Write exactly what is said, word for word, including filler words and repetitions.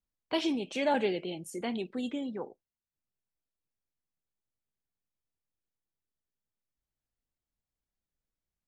但是你知道这个电器，但你不一定有。